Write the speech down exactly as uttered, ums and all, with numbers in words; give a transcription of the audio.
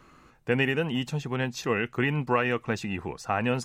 데닐리는 이천십오 년 칠월 그린브라이어 클래식 이후 사 년